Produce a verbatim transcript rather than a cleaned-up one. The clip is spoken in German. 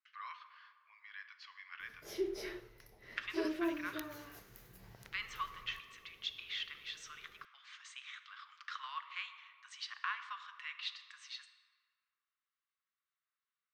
Sprache und wir reden so, wie wir reden. Ich finde das völlig recht. Wenn es halt ein Schweizerdeutsch ist, dann ist es so richtig offensichtlich und klar, hey, das ist ein einfacher Text, das ist ein